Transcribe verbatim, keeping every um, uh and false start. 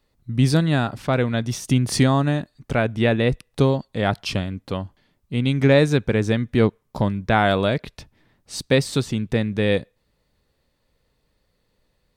Bisogna fare una distinzione tra dialetto e accento. In inglese, per esempio, con dialect, spesso si intende